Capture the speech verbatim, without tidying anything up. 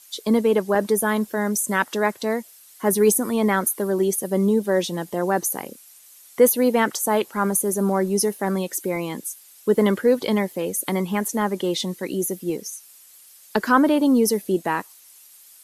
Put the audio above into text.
innovative web design firm SnapDirector has recently announced the release of a new version of their website. This revamped site promises a more user-friendly experience, with an improved interface and enhanced navigation for ease of use. Accommodating user feedback,